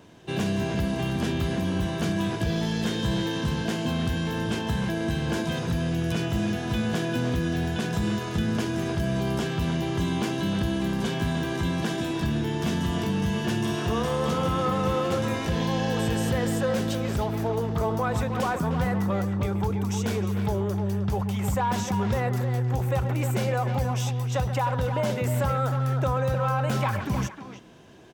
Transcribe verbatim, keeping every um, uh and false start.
Je dois en être, mieux vaut toucher le fond pour qu'ils sachent me mettre, pour faire plisser leur bouche. J'incarne mes dessins dans le noir des cartouches.